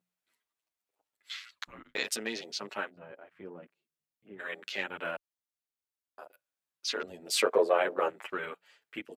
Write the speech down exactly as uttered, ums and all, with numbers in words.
It's amazing. Sometimes I, I feel like here in Canada, uh, certainly in the circles I run through, people